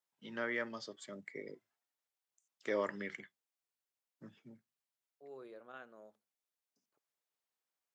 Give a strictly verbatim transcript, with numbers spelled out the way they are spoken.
y no había más opción que, que dormirle. Ujú. Uy, hermano.